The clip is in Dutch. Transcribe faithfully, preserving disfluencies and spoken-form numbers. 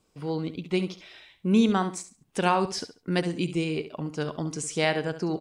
voel niet. Ik denk, niemand trouwt met het idee om te, om te scheiden. Dat doet